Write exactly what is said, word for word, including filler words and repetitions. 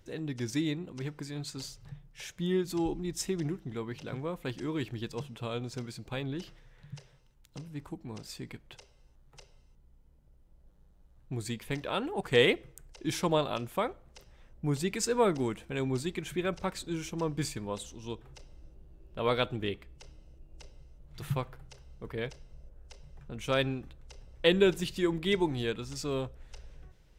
Ende gesehen, aber ich habe gesehen, dass das Spiel so um die zehn Minuten, glaube ich, lang war. Vielleicht irre ich mich jetzt auch total, das ist ja ein bisschen peinlich. Aber wir gucken mal, was es hier gibt. Musik fängt an, okay. Ist schon mal ein Anfang. Musik ist immer gut. Wenn du Musik ins Spiel reinpackst, ist es schon mal ein bisschen was. Also, da war gerade ein Weg. What the fuck? Okay. Anscheinend ändert sich die Umgebung hier. Das ist so...